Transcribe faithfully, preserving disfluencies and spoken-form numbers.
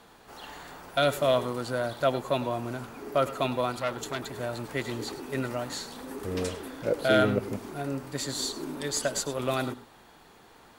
Her father was a double combine winner, both combines over twenty thousand pigeons in the race. Yeah, absolutely. Um, and this is, it's that sort of line of